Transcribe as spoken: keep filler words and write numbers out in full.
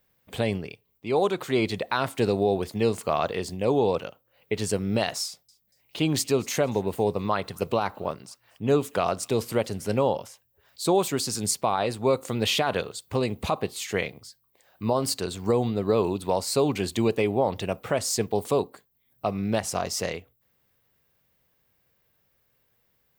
Plainly, the order created after the war with Nilfgaard is no order. It is a mess. Kings still tremble before the might of the Black Ones. Nilfgaard still threatens the north. Sorceresses and spies work from the shadows, pulling puppet strings. Monsters roam the roads while soldiers do what they want and oppress simple folk. A mess, I say.